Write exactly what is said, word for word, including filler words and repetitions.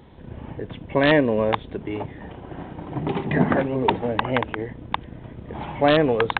its plan was to be, it's kind of hard to move with my hand here. Its plan was